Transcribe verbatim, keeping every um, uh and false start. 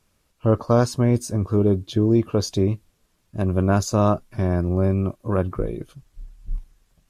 Her classmates included Julie Christie and Vanessa and Lynne Redgrave.